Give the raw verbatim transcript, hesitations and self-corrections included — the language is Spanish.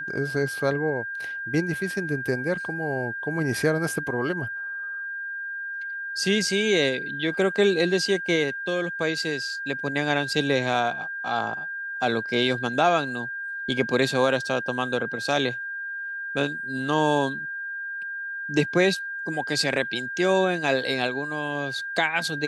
Es, es algo bien difícil de entender cómo, cómo iniciaron este problema. Sí, sí, eh, yo creo que él, él decía que todos los países le ponían aranceles a, a, a lo que ellos mandaban, ¿no? Y que por eso ahora estaba tomando represalias. Bueno, no, después como que se arrepintió en, al- en algunos casos